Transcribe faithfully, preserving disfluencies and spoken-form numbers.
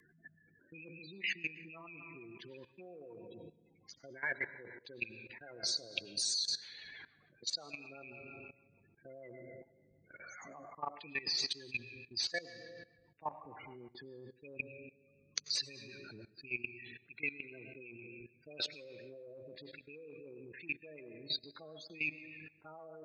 in the position of the uncle to afford an adequate um, health service. Some um, um, optimist um, said publicly to um, said at the beginning of the First World War that it would be over in a few days because the power